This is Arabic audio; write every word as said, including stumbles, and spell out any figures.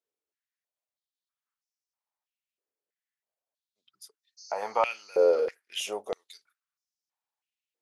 أيام بقى ال الجوكر وكده.